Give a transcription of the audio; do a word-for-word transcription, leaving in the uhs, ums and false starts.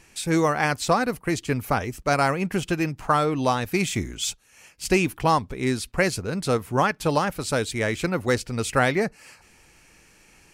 who are outside of Christian faith but are interested in pro-life issues. Steve Klomp is president of Right to Life Association of Western Australia.